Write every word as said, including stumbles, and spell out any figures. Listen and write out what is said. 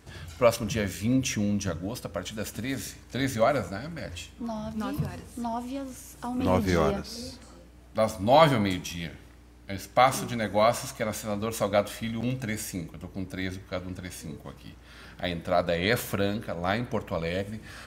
Próximo dia vinte e um de agosto, a partir das treze. treze horas, né, Beth? nove. nove horas. nove ao meio-dia. nove horas. Das nove ao meio-dia. É o Espaço de Negócios, que era Senador Salgado Filho cento e trinta e cinco. Eu estou com treze por causa do cento e trinta e cinco aqui. A entrada é franca, lá em Porto Alegre.